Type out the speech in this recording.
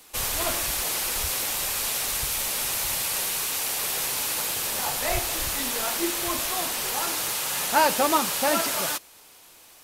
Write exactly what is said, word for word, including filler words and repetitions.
Ha tamam sen çık.